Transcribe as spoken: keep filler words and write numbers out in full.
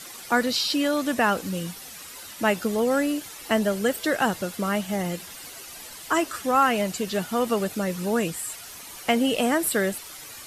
art a shield about me, my glory and the lifter up of my head. I cry unto Jehovah with my voice, and he answereth